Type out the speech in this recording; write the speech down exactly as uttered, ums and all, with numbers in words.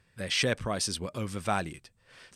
Their share prices were overvalued.